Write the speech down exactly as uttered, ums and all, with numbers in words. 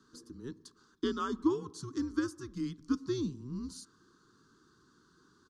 Testament, and I go to investigate the things